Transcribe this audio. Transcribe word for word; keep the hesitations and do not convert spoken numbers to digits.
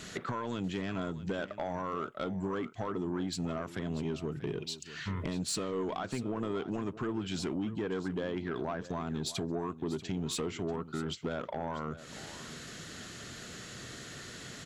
Carl and Jana that are a great part of the reason that our family is what it is. And so I think one of the one of the privileges that we get every day here at Lifeline is to work with a team of social workers that are